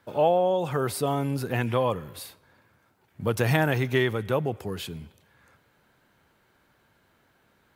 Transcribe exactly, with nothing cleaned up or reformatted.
all her sons and daughters. But to Hannah he gave a double portion.